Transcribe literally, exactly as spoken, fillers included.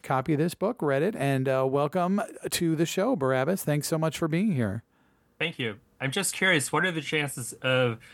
copy of this book, read it, and uh, welcome to the show, Barabbas. Thanks so much for being here. Thank you. I'm just curious, what are the chances of